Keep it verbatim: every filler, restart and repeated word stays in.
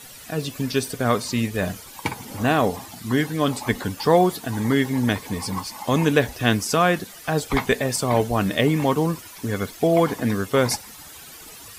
as you can just about see there. Now, moving on to the controls and the moving mechanisms. On the left hand side, as with the S R one A model, we have a forward and reverse